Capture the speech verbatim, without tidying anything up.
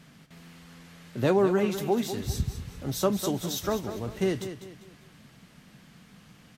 There were raised voices, and some sort of struggle appeared.